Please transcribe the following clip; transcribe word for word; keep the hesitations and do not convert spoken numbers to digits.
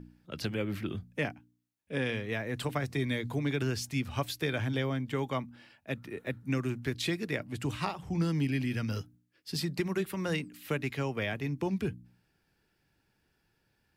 og tage med op i flyet. Ja. Øh, ja, jeg tror faktisk, det er en komiker, der hedder Steve Hofstetter. Han laver en joke om, at, at når du bliver tjekket der, hvis du har hundrede milliliter med, så siger det må du ikke få med ind, for det kan jo være, det er en bombe.